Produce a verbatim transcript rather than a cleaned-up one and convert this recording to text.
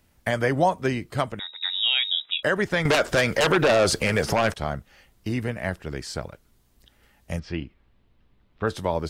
And they want the company, everything that thing ever does in its lifetime, even after they sell it. And see, first of all, this